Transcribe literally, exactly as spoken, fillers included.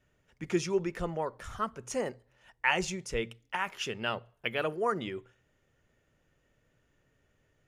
because you will become more competent as you take action. Now, I gotta warn you,